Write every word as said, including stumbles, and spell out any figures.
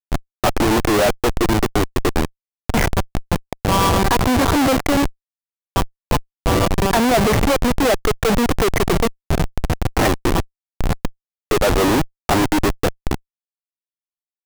আপনি যখন বলছেন